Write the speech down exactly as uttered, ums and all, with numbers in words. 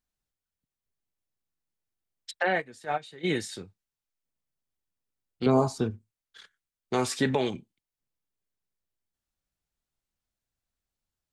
Sério, você acha isso? Nossa, nossa, que bom.